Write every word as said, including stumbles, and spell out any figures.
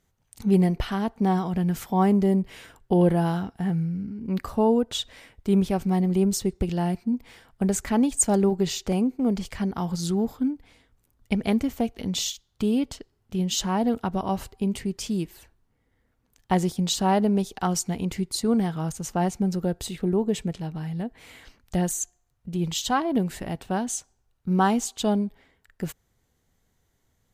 wie einen Partner oder eine Freundin oder ähm, einen Coach, die mich auf meinem Lebensweg begleiten. Und das kann ich zwar logisch denken und ich kann auch suchen, im Endeffekt entsteht die Entscheidung aber oft intuitiv. Also ich entscheide mich aus einer Intuition heraus, das weiß man sogar psychologisch mittlerweile, dass die Entscheidung für etwas meist schon